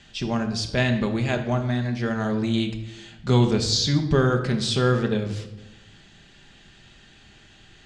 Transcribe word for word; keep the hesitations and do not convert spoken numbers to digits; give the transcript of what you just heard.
she wanted to spend, but we had one manager in our league go the super conservative